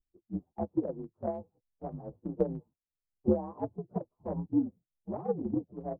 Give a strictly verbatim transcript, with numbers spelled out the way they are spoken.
I feel a request from my students where I have to take from you. Now you need to have